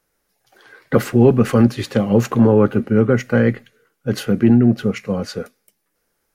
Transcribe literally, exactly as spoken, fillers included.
Davor befand sich der aufgemauerte Bürgersteig als Verbindung zur Straße.